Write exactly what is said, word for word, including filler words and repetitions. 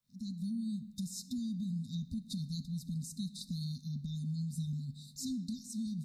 That very disturbing uh, picture that was being sketched there uh, by Mirza Ali. So does he